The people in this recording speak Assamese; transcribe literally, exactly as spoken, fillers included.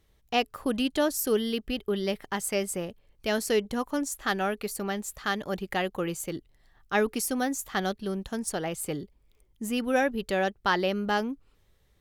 এক খোদিত চোল লিপিত উল্লেখ আছে যে তেওঁ চৈধ্যখন স্থানৰ কিছুমান স্থান অধিকাৰ কৰিছিল আৰু কিছুমান স্থানত লুণ্ঠন চলাইছিল, যিবোৰৰ ভিতৰত পালেমবাং